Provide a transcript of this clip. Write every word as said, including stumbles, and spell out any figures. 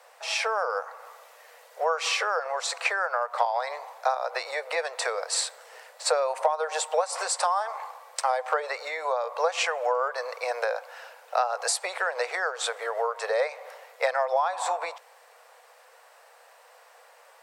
Sure, we're sure and we're secure in our calling uh, that you've given to us. So, Father, just bless this time. I pray that you uh, bless your word and, and the, uh, the speaker and the hearers of your word today, and our lives will be